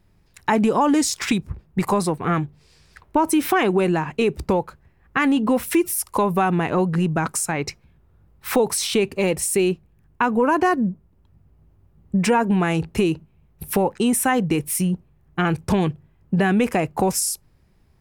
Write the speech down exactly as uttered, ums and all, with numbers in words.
I dey always trip because of am. But e fine wella, Abe talk, and e go fit cover my ugly backside. Folks shake head say, I go rather drag my tail for inside dirty and turn than make I cause